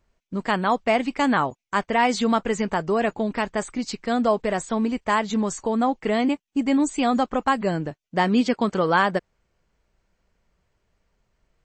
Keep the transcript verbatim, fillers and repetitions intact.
No canal Perv Canal, atrás de uma apresentadora com um cartaz criticando a operação militar de Moscou na Ucrânia e denunciando a propaganda da mídia controlada